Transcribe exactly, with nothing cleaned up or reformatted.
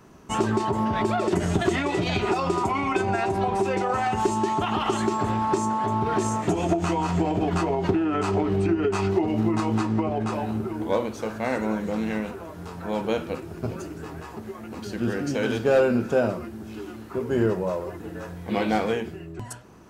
You eat health food and then smoke cigarettes. Bubblegum, bubblegum, yeah, oh yeah, open up your mouth. I love it so far. I've only been here a little bit, but I'm super just, excited. You just got into town. You'll be here a while. I might not leave.